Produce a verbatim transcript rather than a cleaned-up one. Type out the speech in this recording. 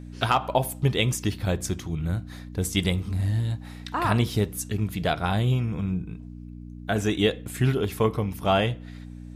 habe oft mit Ängstlichkeit zu tun, ne? Dass die denken, hä, ah. kann ich jetzt irgendwie da rein? Und also ihr fühlt euch vollkommen frei.